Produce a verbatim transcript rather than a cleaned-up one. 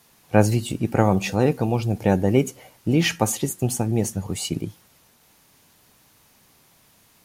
Развитию и правам человека можно преодолеть лишь посредством совместных усилий.